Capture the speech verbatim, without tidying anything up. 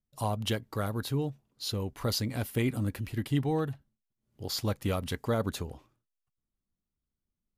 object grabber tool. So pressing F eight on the computer keyboard, we'll select the object grabber tool.